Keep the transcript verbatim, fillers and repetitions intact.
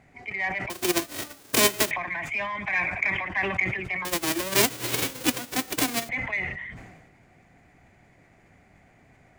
actividad deportiva, de formación, para reforzar lo que es el tema de valores.